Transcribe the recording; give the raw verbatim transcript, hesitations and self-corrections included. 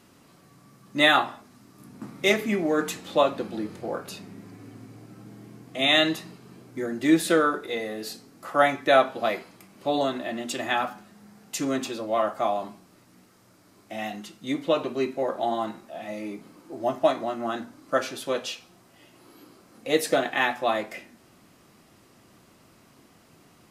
Now, if you were to plug the bleed port and your inducer is cranked up like pulling an inch and a half, two inches of water column, and you plug the bleed port on a one point one one pressure switch, it's going to act like